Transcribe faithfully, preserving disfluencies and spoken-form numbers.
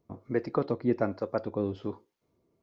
Betiko tokietan topatuko duzu.